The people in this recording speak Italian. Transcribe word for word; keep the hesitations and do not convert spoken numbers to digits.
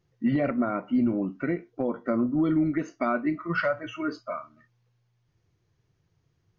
Gli armati, inoltre, portano due lunghe spade incrociate sulle spalle.